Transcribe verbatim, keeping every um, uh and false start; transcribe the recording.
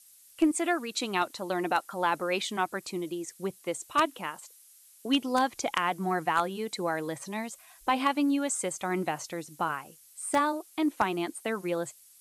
Consider reaching out to learn about collaboration opportunities with this podcast. We'd love to add more value to our listeners by having you assist our investors buy, sell, and finance their real estate.